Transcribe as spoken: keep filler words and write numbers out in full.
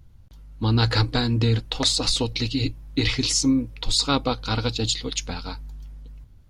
Манай компани дээр тус асуудлыг эрхэлсэн тусгай баг гаргаж ажиллуулж байгаа.